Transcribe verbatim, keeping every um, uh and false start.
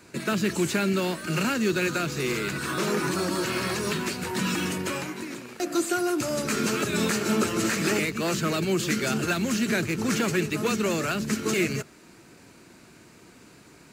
Estás escuchando Radio Teletasi. Qué cosa la música, la música que escuchas veinticuatro horas en